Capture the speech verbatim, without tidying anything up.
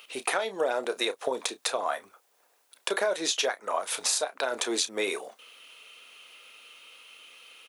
He came round at the appointed time, took out his jackknife and sat down to his meal.